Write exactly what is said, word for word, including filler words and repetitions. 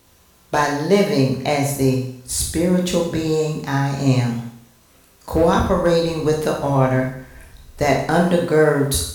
by living as the spiritual being I am, cooperating with the order that undergirds